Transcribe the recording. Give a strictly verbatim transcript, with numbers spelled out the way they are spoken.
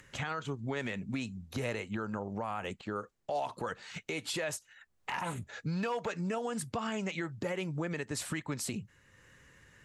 Encounters with women, we get it. You're neurotic. You're awkward. It just, ah, no, but no one's buying that you're betting women at this frequency.